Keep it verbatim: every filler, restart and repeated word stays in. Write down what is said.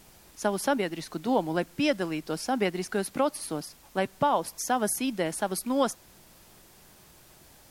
savu sabiedrisku domu, lai piedalītos sabiedriskajos procesos, lai paust savas idejas, savas nost.